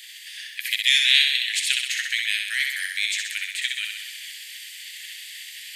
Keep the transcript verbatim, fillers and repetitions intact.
If you do that, you're still tripping that breaker. It means you're putting two